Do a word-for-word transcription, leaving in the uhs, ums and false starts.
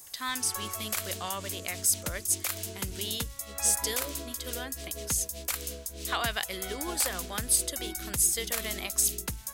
Sometimes we think we're already experts and we still need to learn things. However, a loser wants to be considered an expert.